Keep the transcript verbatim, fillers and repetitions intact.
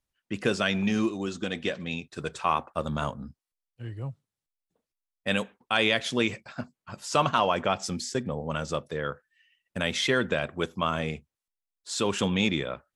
because I knew it was going to get me to the top of the mountain. There you go. And it, I actually, somehow I got some signal when I was up there, and I shared that with my social media.